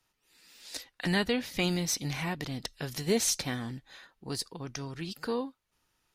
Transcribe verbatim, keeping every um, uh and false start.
Another famous inhabitant of this town was Odorico